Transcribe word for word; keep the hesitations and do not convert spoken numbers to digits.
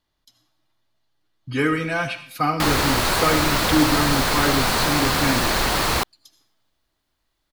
Gary Nash found that he was fighting two German pilots single-handed.